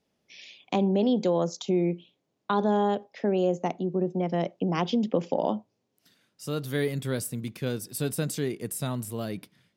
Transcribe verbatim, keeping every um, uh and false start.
and many doors to other careers that you would have never imagined before. So that's very interesting because, so essentially it sounds like